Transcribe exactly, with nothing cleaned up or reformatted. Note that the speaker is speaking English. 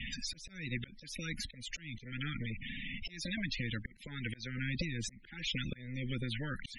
to society, but dislikes constraint and monotony. He is an imitator, but fond of his own ideas, and passionately in love with his works.